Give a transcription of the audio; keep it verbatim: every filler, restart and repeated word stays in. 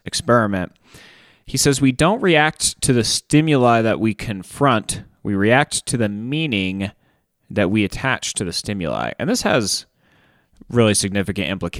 experiment. He says, we don't react to the stimuli that we confront. We react to the meaning that we attach to the stimuli. And this has really significant implications.